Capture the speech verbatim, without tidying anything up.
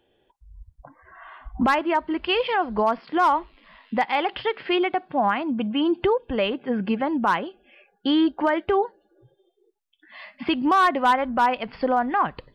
By the application of Gauss' law, the electric field at a point between two plates is given by E equal to sigma divided by epsilon naught.